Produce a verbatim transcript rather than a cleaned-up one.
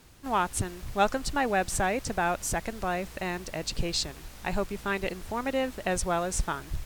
Watson. Welcome to my website about Second Life and education. I hope you find it informative as well as fun.